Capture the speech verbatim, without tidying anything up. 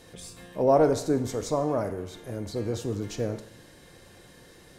A lot of the students are songwriters, and so this was a chance